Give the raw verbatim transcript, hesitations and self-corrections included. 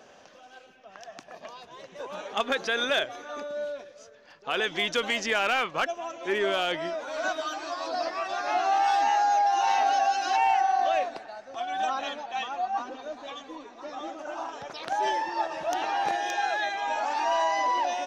अबे चल हाले बीचों बीच ही आ रहा है भट तेरी आगे